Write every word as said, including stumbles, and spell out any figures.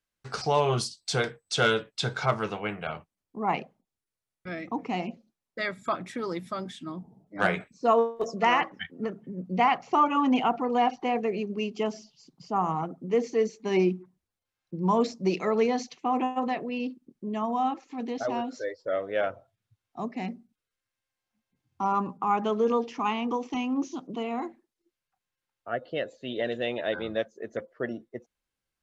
closed to to to cover the window. Right. Right. Okay. They're fu truly functional. Yeah. Right. So that the, that photo in the upper left there that we just saw, this is the most the earliest photo that we know of for this I house? I would say so, yeah. Okay. Um, are the little triangle things there? I can't see anything. I mean, that's it's a pretty it's